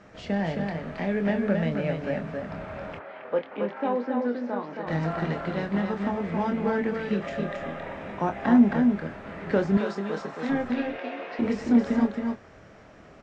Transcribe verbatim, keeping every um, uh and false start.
Child, I remember many of them. But with thousands of songs that I have collected, I have never found one word of hatred or anger, because music was a therapy. I think it's something, something